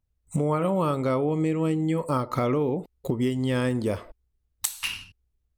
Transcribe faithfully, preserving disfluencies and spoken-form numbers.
Muwala wange awoomerwa nnyo akalo ku byennyanja.